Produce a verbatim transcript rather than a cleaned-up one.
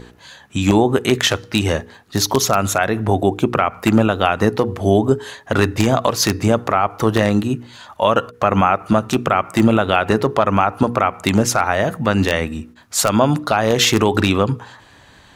योग एक शक्ति है जिसको सांसारिक भोगों की प्राप्ति में लगा दे तो भोग रिद्धियां और सिद्धियां प्राप्त हो जाएंगी, और परमात्मा की प्राप्ति में लगा दे तो परमात्मा प्राप्ति में सहायक बन जाएगी। समम काय शिरोग्रीवम